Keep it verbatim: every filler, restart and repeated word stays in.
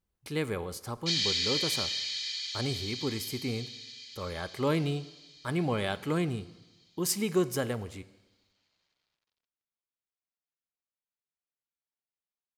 इतलें वेवस्थापन बदलत आसा आनी हे परिस्थितींत तळयांतलोय न्ही आनी मळयांतलोय न्ही असली गत जाल्या म्हजी.